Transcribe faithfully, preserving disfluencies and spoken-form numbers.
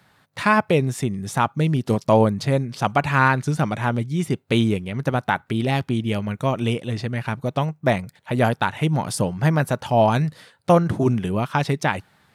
ถ้าเป็นสินทรัพย์ไม่มีตัวตนเช่นสัมปทานซื้อสัมปทานมายี่สิบปีอย่างเงี้ยมันจะมาตัดปีแรกปีเดียวมันก็เละเลยใช่ไหมครับก็ต้องแบ่งทยอยตัดให้เหมาะสมให้มันสะท้อนต้นทุนหรือว่าค่าใช้จ่าย